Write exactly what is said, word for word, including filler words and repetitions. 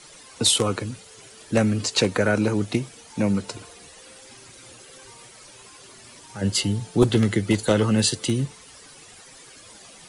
እሷ ግን ለምን ትቸገራለህ ውዴ ነው የምትለው። አንቺ ውድ ምግብ ቤት ካልሆነ ስትይ